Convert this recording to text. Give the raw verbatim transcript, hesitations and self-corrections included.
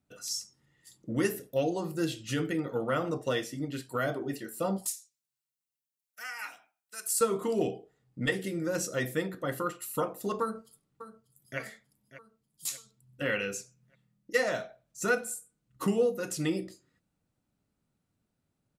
this. With all of this jumping around the place, you can just grab it with your thumb. Ah, that's so cool. Making this, I think, my first front flipper. There it is. Yeah, so that's cool, that's neat.